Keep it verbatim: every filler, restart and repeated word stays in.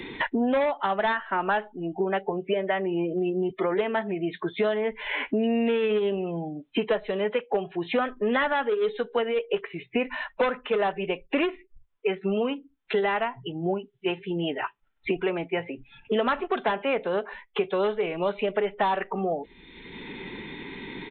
no habrá jamás ninguna contienda, ni, ni, ni problemas, ni discusiones, ni situaciones de confusión. Nada de eso puede existir porque la directriz es muy clara y muy definida. Simplemente así. Y lo más importante de todo, que todos debemos siempre estar como